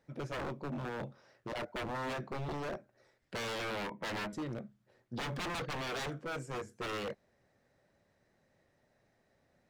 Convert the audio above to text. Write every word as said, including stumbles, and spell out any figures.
empezado como la comida, comida, pero, pero así, ¿no? Yo por lo general, pues, este...